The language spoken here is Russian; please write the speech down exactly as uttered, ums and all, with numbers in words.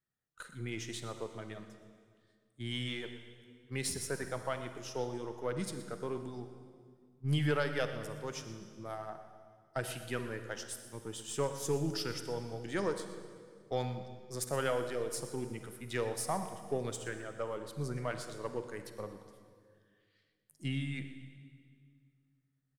имеющейся на тот момент. И вместе с этой компанией пришел ее руководитель, который был невероятно заточен на офигенное качество. Ну, то есть все, все лучшее, что он мог делать, он заставлял делать сотрудников и делал сам, то есть полностью они отдавались. Мы занимались разработкой ай ти-продуктов. И